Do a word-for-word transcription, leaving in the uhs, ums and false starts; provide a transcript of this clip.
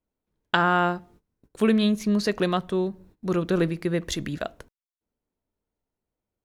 a kvůli měnícímu se klimatu budou tyhle výkyvy přibývat.